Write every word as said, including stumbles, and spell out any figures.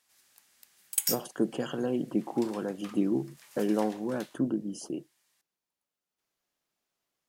Lorsque Kerley découvre la vidéo, elle l'envoie à tout le lycée.